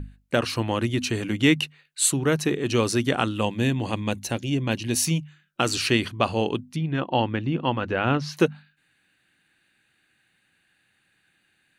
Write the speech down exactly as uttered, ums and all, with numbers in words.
در شماره چهل و یک صورت اجازه علامه محمد تقی مجلسی از شیخ بهاءالدین عاملی آمده است